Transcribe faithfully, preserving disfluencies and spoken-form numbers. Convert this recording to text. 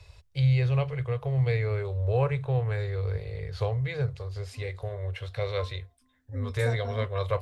Y es una película como medio de humor y como medio de zombies, entonces sí hay como muchos casos así. ¿No tienes, digamos, alguna otra